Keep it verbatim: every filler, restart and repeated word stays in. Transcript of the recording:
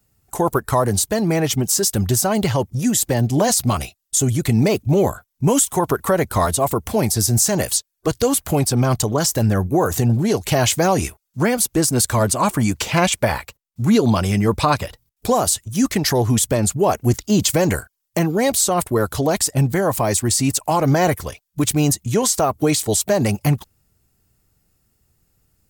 Corporate Card and spend management system designed to help you spend less money so you can make more. Most corporate credit cards offer points as incentives, but those points amount to less than their worth in real cash value. Ramps Business Cards offer you cash back, real money in your pocket. Plus, you control who spends what with each vendor. And Ramps software collects and verifies receipts automatically, which means you'll stop wasteful spending and